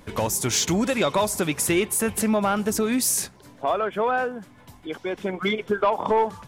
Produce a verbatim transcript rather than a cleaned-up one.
Gasto Studer, ja Gasto, wie sieht es jetzt im Moment so aus? Hallo Joel, ich bin jetzt in Greenfield angekommen.